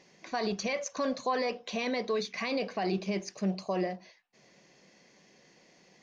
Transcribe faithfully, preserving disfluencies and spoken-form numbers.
Qualitätskontrolle käme durch keine Qualitätskontrolle.